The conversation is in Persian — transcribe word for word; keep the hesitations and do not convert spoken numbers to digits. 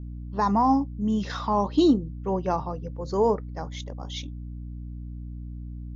و ما می‌خواهیم رویاهای بزرگ داشته باشیم.